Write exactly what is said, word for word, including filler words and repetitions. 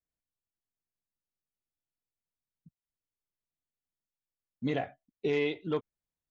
Mira, eh, lo